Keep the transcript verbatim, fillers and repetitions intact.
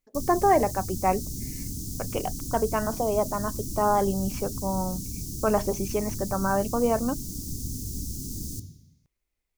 no tanto de la capital, porque la capital no se veía tan afectada al inicio con, con las decisiones que tomaba el gobierno,